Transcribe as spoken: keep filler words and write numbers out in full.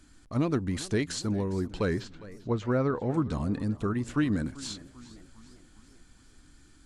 Another beefsteak, similarly placed, was rather overdone in thirty-three minutes.